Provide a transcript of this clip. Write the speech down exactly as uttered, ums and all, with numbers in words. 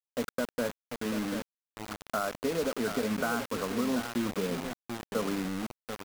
except that the uh, data that we were getting back was a little too big. So we